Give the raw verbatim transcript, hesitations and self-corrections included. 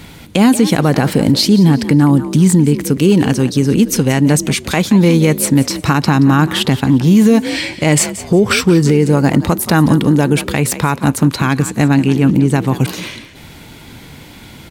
Er sich aber dafür entschieden hat, genau diesen Weg zu gehen, also Jesuit zu werden, das besprechen wir jetzt mit Pater Marc Stefan Giese. Er ist Hochschulseelsorger in Potsdam und unser Gesprächspartner zum Tagesevangelium in dieser Woche.